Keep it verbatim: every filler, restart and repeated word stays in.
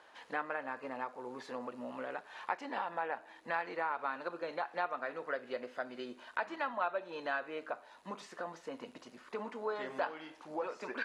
namala nagenda nakola oluusi n'omulimu omulala ate namala nalera abaana naba nga alina okulabirira ne famire ye ate nammwe abali eno abeeka mutusikamu ssente mpitirifu temutuweeza